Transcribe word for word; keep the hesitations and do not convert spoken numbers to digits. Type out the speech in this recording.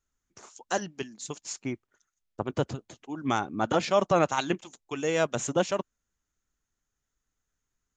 في قلب السوفت سكيل. طب انت ت- تقول ما ما ده شرط انا اتعلمته في الكليه، بس ده شرط